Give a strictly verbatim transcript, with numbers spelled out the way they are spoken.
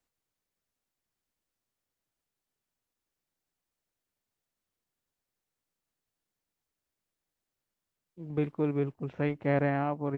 बिल्कुल बिल्कुल सही कह रहे हैं आप। और